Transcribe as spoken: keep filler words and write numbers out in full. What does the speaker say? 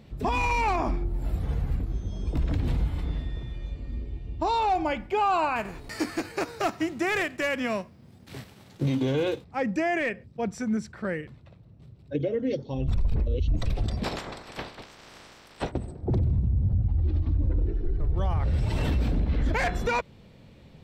Oh! Oh my God! He did it, Daniel! You did it? I did it! What's in this crate? It better be a punch. The rock. It's the